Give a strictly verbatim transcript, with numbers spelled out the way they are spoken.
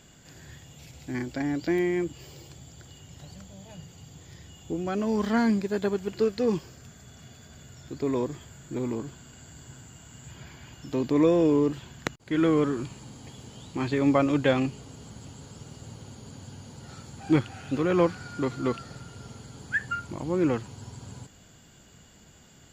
Tet. Umpan orang kita dapat betul tuh. Tuh lur, lur. Tuh lur. Kilur. Masih umpan udang. Duh, entule lur. Duh, duh. Apa iki lur?